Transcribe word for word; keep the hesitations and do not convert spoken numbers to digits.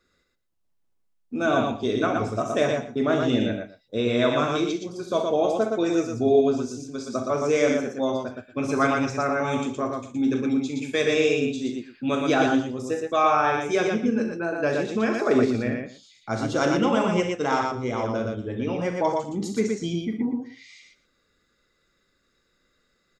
Não, porque não, você está certo, porque imagina, é uma rede que você só posta coisas boas, assim, que você está fazendo, você posta quando você vai no restaurante, um prato de comida bonitinho, diferente, uma viagem que você faz, e a vida da, da gente não é só isso, né? A gente, ali não é um retrato real da vida, ali é um recorte muito específico.